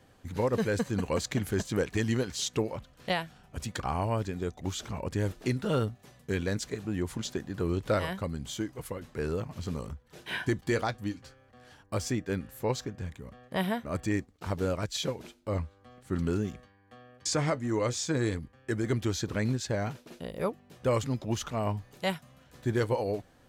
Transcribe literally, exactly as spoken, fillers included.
Hvor der er plads til en Roskilde Festival, det er alligevel stort. Ja. Og de graver, den der grusgrav, og det har ændret øh, landskabet jo fuldstændig derude. Der ja. er kommet en sø, hvor folk bader og sådan noget. Det, det er ret vildt at se den forskel, det har gjort. Aha. Og det har været ret sjovt at følge med i. Så har vi jo også, øh, jeg ved ikke om du har set Ringenes Herre? Øh, jo. Der er også nogle grusgrave. Ja. Det er der, hvor